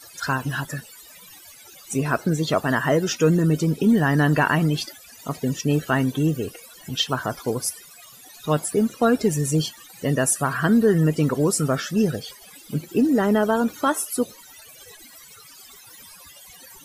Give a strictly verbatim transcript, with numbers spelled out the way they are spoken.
tragen hatte. Sie hatten sich auf eine halbe Stunde mit den Inlinern geeinigt, auf dem schneefreien Gehweg, ein schwacher Trost. Trotzdem freute sie sich, denn das Verhandeln mit den Großen war schwierig, und Inliner waren fast so